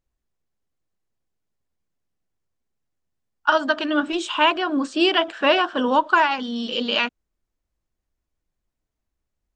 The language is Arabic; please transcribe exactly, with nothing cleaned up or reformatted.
قصدك ان مفيش حاجة مثيرة كفاية في الواقع ال- اللي